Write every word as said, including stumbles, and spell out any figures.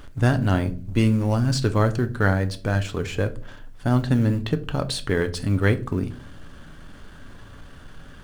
That night, being the last of Arthur Gride's bachelorship, found him in tip-top spirits and great glee.